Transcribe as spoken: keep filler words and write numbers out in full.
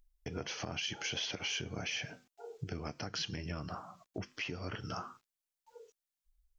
Jego twarz i przestraszyła się. Była tak zmieniona, upiorna.